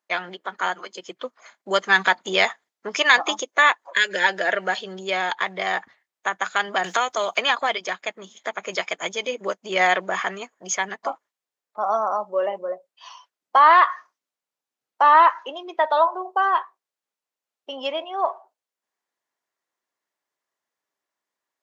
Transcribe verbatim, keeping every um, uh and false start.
yang di pangkalan ojek itu buat ngangkat dia. Mungkin nanti Heeh. kita agak-agak rebahin dia, ada tatakan bantal atau ini aku ada jaket nih, kita pakai jaket aja deh buat dia rebahannya di sana tuh. Oh, oh, oh, boleh, boleh. Pak, Pak, ini minta tolong dong, Pak. Pinggirin yuk.